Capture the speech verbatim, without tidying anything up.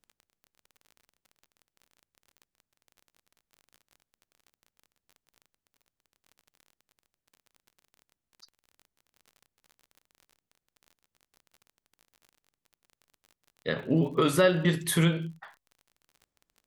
Yani o özel bir türün